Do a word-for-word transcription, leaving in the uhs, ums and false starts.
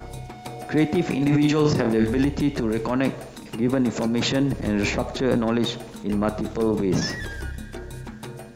Creative individuals have the ability to reconnect given information and restructure knowledge in multiple ways.